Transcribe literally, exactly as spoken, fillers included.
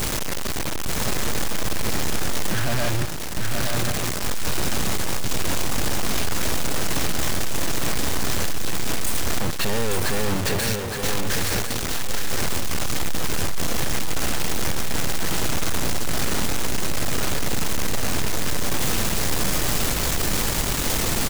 Ok, ok, ok, ok, ok.